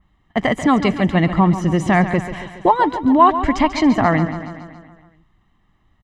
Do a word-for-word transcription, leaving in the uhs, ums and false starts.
It's no different when it comes to the circus. What, what protections are in